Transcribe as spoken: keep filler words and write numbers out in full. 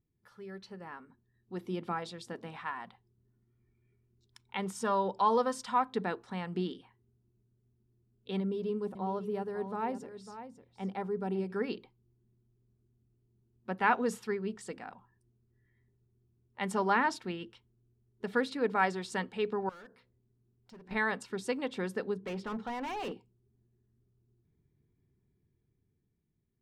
clear to them with the advisors that they had. And so all of us talked about Plan B in a meeting with all of the other advisors, and everybody agreed. But that was three weeks ago. And so last week, the first two advisors sent paperwork to the parents for signatures that was based on Plan A.